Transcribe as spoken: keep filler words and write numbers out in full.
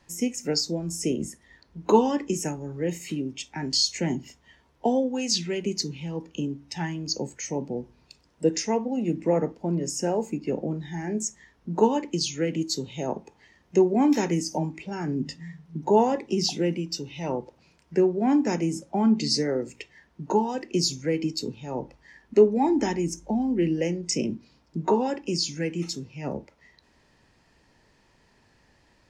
six verse one says, God is our refuge and strength, always ready to help in times of trouble. The trouble you brought upon yourself with your own hands, God is ready to help. The one that is unplanned, God is ready to help. The one that is undeserved, God is ready to help. The one that is unrelenting, God is ready to help.